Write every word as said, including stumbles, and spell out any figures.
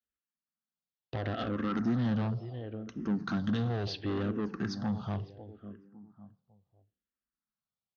Para ahorrar dinero, Don Cangrejo despide a Bob Esponja.